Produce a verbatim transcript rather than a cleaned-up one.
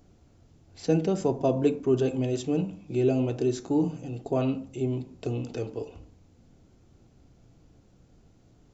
Centre for Public Project Management, Geylang Methodist School and Kuan Im Tng Temple.